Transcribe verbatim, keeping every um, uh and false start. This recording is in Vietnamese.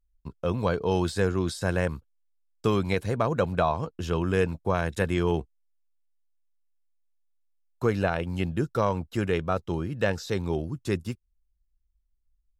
ở ngoại ô Jerusalem, tôi nghe thấy báo động đỏ rộ lên qua radio. Quay lại nhìn đứa con chưa đầy ba tuổi đang say ngủ trên chiếc